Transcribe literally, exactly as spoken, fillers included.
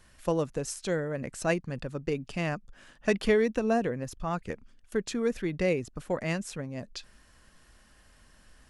full of the stir and excitement of a big camp, had carried the letter in his pocket for two or three days before answering it.